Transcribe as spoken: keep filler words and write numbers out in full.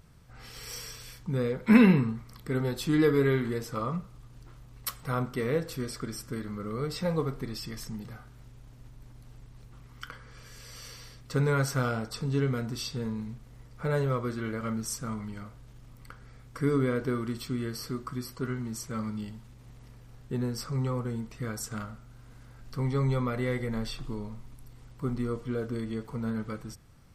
네, 그러면 주일 예배를 위해서 다 함께 주 예수 그리스도 이름으로 신앙 고백 드리시겠습니다. 전능하사 천지를 만드신 하나님 아버지를 내가 믿사오며 그 외아들 우리 주 예수 그리스도를 믿사오니 이는 성령으로 잉태하사 동정녀 마리아에게 나시고 본디오 빌라도에게 고난을 받으사